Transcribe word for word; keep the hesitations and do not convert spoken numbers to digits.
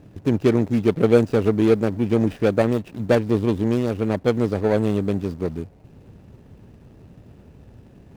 w tym kierunku idzie prewencja, żeby jednak ludziom uświadamiać i dać do zrozumienia, że na pewne zachowanie nie będzie zgody.